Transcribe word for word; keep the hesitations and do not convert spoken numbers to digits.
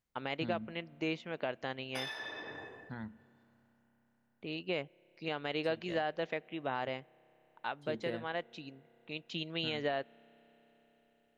America हम्म। अपने देश में करता नहीं है। हम्म। ठीक है, कि अमेरिका ठीक की है। ज्यादातर फैक्ट्री बाहर है। अब ठीक बचा है। तुम्हारा चीन, क्योंकि चीन में ही है हम्म। ज्यादा।